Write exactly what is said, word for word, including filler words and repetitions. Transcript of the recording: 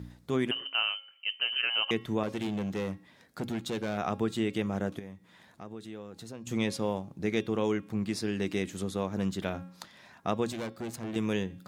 또 이르되 두 아들이 있는데 그 둘째가 아버지에게 말하되 아버지여 재산 중에서 내게 돌아올 분깃을 내게 주소서 하는지라 아버지가 그 살림을